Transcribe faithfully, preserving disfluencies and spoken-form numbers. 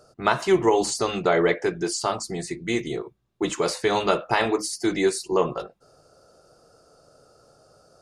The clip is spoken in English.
Matthew Rolston directed the song's music video, which was filmed at Pinewood Studios, London.